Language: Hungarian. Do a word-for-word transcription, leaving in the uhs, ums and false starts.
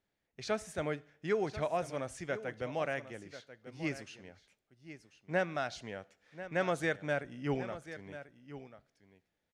És azt hiszem, hogy jó, hogyha az van a szívetekben ma reggel is, hogy Jézus miatt. Nem más miatt. Nem azért, mert jónak tűnik.